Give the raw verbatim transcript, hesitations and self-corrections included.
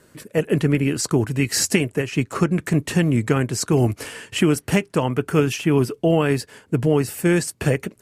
at intermediate school to the extent that she couldn't continue going to school. She was picked on because she was always the boys' first pick